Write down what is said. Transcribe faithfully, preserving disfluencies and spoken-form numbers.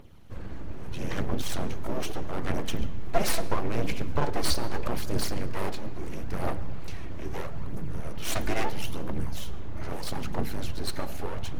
de reposição de custo para garantir principalmente de proteção da confidencialidade da, da, dos segredos dos documentos. A relação de confiança precisa ficar forte.